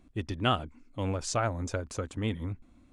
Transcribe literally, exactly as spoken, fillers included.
It did not, unless silence had such meaning.